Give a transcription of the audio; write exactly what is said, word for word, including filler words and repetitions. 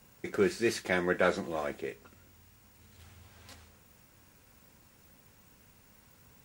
because this camera doesn't like it.